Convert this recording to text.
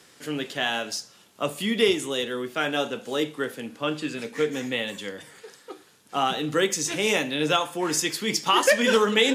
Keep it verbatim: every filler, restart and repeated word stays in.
from the Cavs. A few days later, we find out that Blake Griffin punches an equipment manager uh, and breaks his hand and is out four to six weeks, possibly the remainder.